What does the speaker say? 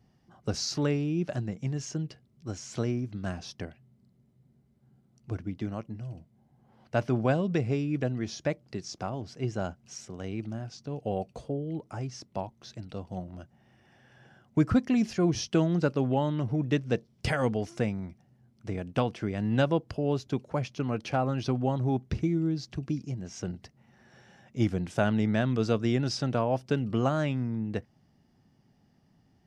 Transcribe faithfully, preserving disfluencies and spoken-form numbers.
The slave and the innocent, the slave master. But we do not know that the well-behaved and respected spouse is a slave master or coal ice box in the home. We quickly throw stones at the one who did the terrible thing, the adultery, and never pause to question or challenge the one who appears to be innocent. Even family members of the innocent are often blind